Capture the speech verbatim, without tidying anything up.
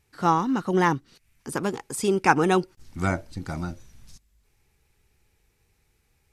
khó mà không làm. Dạ vâng ạ, xin cảm ơn ông. Vâng, xin cảm ơn.